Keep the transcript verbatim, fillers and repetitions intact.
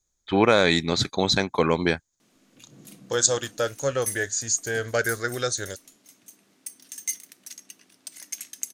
y no sé cómo sea en Colombia. Pues ahorita en Colombia existen varias regulaciones